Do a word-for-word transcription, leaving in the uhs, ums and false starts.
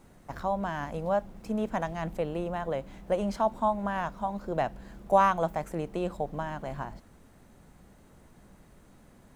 เข้ามาอิงว่าที่นี่พนักงานเฟรนลี่มากเลยแล้วอิงชอบห้องมากห้องคือแบบกว้างแล้ว facility ครบมากเลยค่ะ